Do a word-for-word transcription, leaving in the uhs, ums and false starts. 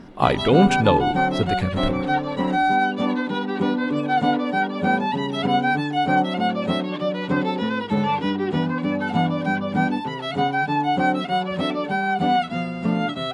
"I don't know," said the caterpillar.